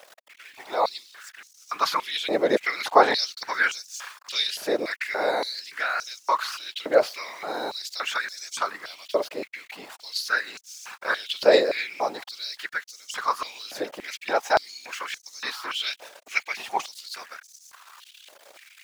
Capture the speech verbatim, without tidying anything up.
Leonim. Anderson mówi, że nie będzie w pełnym składzie, to powie, że to jest jednak e, Liga Box Trójmiasto, e, najstarsza i najlepsza liga amatorskiej piłki w Polsce i e, tutaj no, niektóre ekipy, które przychodzą z wielkimi aspiracjami, muszą się pogodzić z tym, że zapłacić muszą cycowe.